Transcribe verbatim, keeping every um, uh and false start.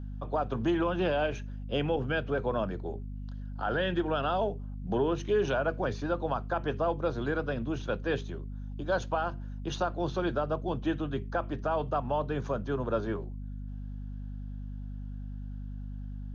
a quatro bilhões de reais em movimento econômico. Além de Blumenau, Brusque já era conhecida como a capital brasileira da indústria têxtil e Gaspar está consolidada com o título de capital da moda infantil no Brasil.